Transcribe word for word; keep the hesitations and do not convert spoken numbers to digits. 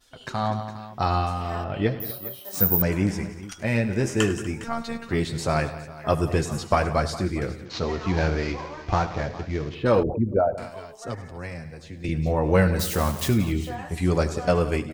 Com, uh, yeah, simple made easy. And this is the content creation side of the business, By to By Studio. So if you have a podcast, if you have a show, if you've got some brand that you need more awareness drawn to you, if you would like to elevate